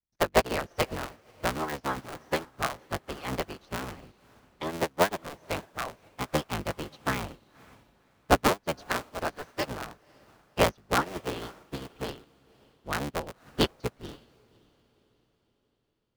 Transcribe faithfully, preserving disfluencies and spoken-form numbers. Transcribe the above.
The video signals the horizontal sync pulse at the end of each line and the vertical sync pulse at the end of each frame. The voltage output of the signal is one V B P, one volt peak to peak.